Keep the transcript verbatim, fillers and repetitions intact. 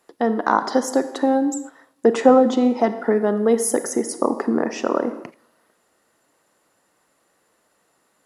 In artistic terms, the trilogy had proven less successful commercially.